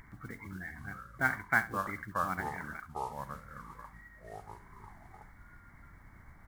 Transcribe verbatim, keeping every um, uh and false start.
You put it in there. That, that in fact will be some kind of error.